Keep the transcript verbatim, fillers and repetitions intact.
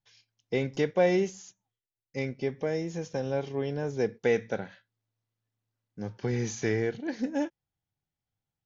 ¿En qué país, en qué país están las ruinas de Petra? No puede ser.